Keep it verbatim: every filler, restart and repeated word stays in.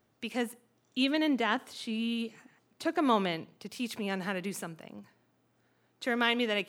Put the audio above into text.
Because even in death, she took a moment to teach me on how to do something, to remind me that I